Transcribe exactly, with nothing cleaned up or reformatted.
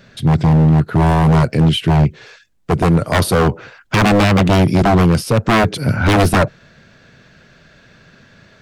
smoothing your career in that industry, but then also how to navigate editing a separate, uh, how does that